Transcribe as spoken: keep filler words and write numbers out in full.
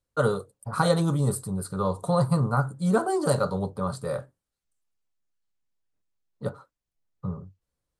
いわゆるハイアリングビジネスって言うんですけど、この辺なく、いらないんじゃないかと思ってまして。いや、うん。